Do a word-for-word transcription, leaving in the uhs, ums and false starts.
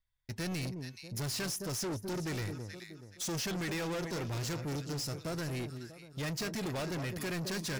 त्यांनी जशास तसे उत्तर दिले। सोशल मीडियावर तर भाजप विरुद्ध सत्ताधारी यांच्यातील वाद नेटकऱ्यांच्या